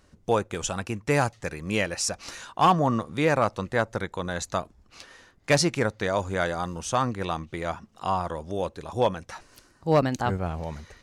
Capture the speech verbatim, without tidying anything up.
poikkeus ainakin teatterimielessä. Aamun vieraat on Teatterikoneesta käsikirjoittaja-ohjaaja Annu Sankelampi ja Aaro Vuotila. Huomenta. Huomenta. Hyvää huomenta.